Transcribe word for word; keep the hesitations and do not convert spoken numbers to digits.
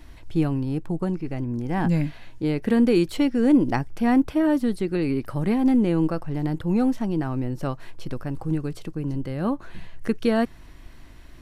비영리 보건기관입니다. 네. 예, 그런데 이 최근 낙태한 태아 조직을 거래하는 내용과 관련한 동영상이 나오면서 지독한 곤욕을 치르고 있는데요. 급기야